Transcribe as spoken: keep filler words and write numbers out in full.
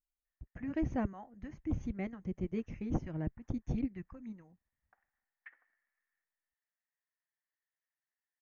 Plus récemment, deux spécimens ont été décrits sur la petite île de Comino.